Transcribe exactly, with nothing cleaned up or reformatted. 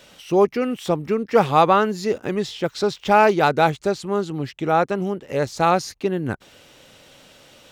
سونچُن سمجُھن چھُ ہاوان زِ أمِس شخصَس چھا یاداشتَس منٛز مشکلاتَن ہُنٛد احساس کِنہٕ نَہ۔